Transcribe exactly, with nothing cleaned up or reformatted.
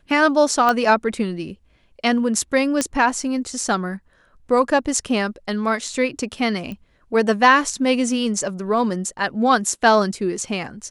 Hannibal saw the opportunity, and when spring was passing into summer, broke up his camp and marched straight to Cannae, where the vast magazines of the Romans at once fell into his hands.